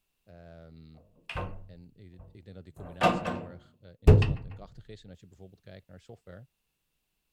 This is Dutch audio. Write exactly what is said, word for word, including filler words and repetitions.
Um, en en ik, ik denk dat die combinatie heel erg uh, interessant en krachtig is. En als je bijvoorbeeld kijkt naar software,